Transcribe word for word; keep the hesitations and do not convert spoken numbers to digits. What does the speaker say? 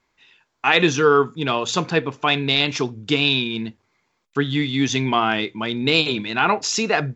I deserve, you know, some type of financial gain for you using my my name. And I don't see that